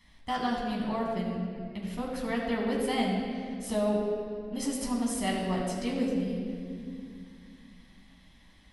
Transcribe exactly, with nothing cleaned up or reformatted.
That left me an orphan, and folks were at their wits' end, so Missus Thomas said what to do with me.